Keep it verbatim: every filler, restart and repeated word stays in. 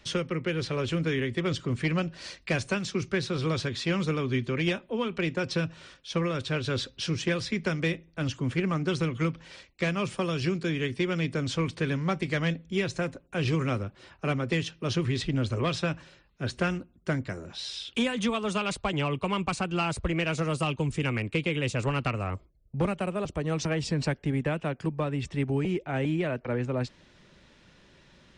Properes a la Junta Directiva ens confirmen que estan suspeses les accions de l'auditoria o el peritatge sobre les xarxes socials i també ens confirmen des del club que no es fa la Junta Directiva ni tan sols telemàticament i ha estat ajornada. Ara mateix les oficines del Barça estan tancades. I els jugadors de l'Espanyol, com han passat les primeres hores del confinament? Quique Iglesias, bona tarda. Bona tarda, l'Espanyol segueix sense activitat. El club va distribuir ahir a través de les